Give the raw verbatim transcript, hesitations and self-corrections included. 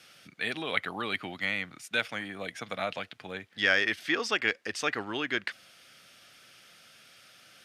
it looked like a really cool game. It's definitely like something I'd like to play. Yeah, it feels like a it's like a really good